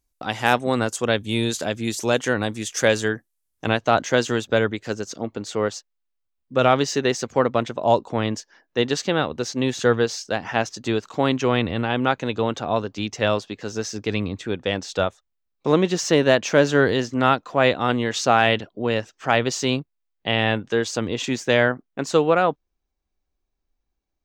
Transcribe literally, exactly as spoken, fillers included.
I have one. That's what I've used. I've used Ledger and I've used Trezor, and I thought Trezor was better because it's open source. But obviously they support a bunch of altcoins. They just came out with this new service that has to do with CoinJoin, and I'm not going to go into all the details because this is getting into advanced stuff. But let me just say that Trezor is not quite on your side with privacy, and there's some issues there. And so what I'll